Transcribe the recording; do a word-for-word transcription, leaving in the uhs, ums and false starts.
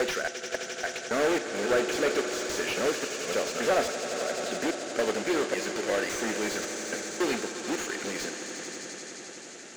track. No, like to make the decision. No, just just. It's a beautiful public computer. It's a party free, please. Really, free, please.